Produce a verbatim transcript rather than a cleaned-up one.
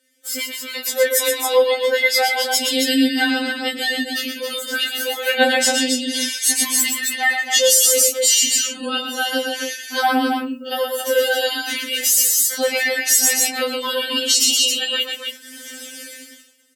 Since it's written all there's seventeen, now and then people fight for another team. Since that just like two of the um of the previous players, I think of one on each team.